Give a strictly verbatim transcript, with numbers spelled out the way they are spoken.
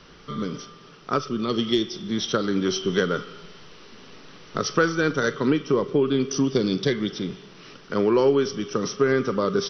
as we navigate these challenges together. As President, I commit to upholding truth and integrity and will always be transparent about the